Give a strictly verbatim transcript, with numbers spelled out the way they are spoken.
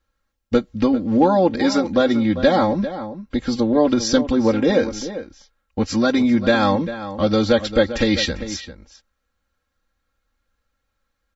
But the world isn't letting you down because the world is simply what it is. What's letting you down are those expectations.